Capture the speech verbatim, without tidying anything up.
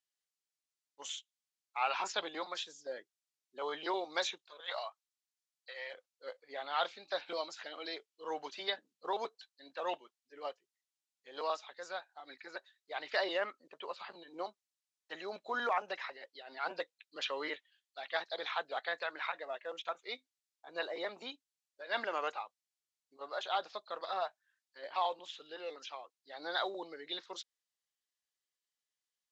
بُص، على حسب اليوم ماشي إزاي، لو اليوم ماشي بطريقة آآ أ يعني عارف أنت اللي هو مثلًا خلّينا نقول إيه، روبوتية، روبوت، أنت روبوت دلوقتي، اللي هو أصحى كذا، أعمل كذا، يعني في أيام أنت بتبقى صاحي من النوم اليوم كله عندك حاجات، يعني عندك مشاوير، بعد كده هتقابل حد، بعد كده تعمل حاجة، بعد كده مش عارف إيه، أنا الأيام دي بانام لمّا باتعب، ما بابقاش قاعد أفكّر بقى آآ هاقعد نُص الليل والّا مش هاقعد، يعني أنا أول ما بييجي لي فرصة